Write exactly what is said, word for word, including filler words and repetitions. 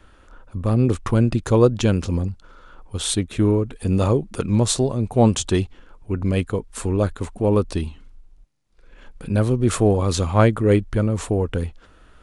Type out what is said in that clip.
A band of twenty coloured gentlemen was secured in the hope that muscle and quantity would make up for lack of quality. But never before has a high-grade pianoforte